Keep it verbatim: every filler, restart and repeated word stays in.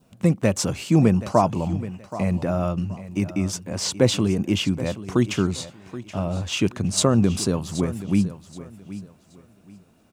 I think that's a human problem, and um, it is especially an issue that preachers uh, should concern themselves with. We